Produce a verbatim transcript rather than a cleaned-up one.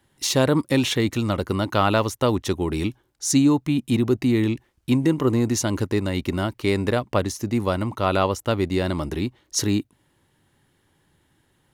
ശരം എൽ ഷെയ്ഖിൽ നടക്കുന്ന കാലാവസ്ഥാ ഉച്ചകോടിയിൽ സിഒപി ഇരുപത്തിയേഴിൽ ഇന്ത്യൻ പ്രതിനിധി സംഘത്തെ നയിക്കുന്ന കേന്ദ്ര പരിസ്ഥിതി, വനം, കാലാവസ്ഥാ വ്യതിയാന മന്ത്രി ശ്രീ.